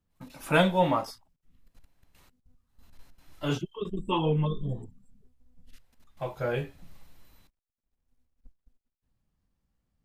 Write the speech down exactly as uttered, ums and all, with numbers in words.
Frango ou massa? As duas ou só uma? Uma? Ok.